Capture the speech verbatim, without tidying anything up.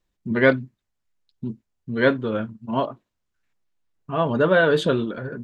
بجد. بجد. ما هو اه ما ده بقى يا باشا.